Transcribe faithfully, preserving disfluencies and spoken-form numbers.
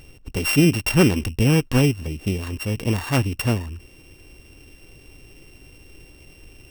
but they seem determined to bear it bravely, he answered in a hearty tone.